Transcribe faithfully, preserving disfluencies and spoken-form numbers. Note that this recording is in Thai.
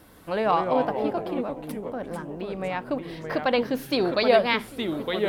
เลยเหรอเออแต่พี่ก็คิดแบบเปิดหลังดีไหมอะคือคือประเด็นคือสิวก็เยอะไงสิวก็เยอะ